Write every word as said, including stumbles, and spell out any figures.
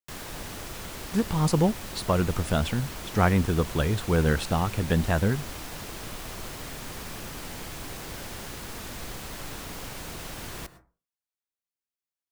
"Is it possible?" sputtered the professor, striding to the place where their stock had been tethered.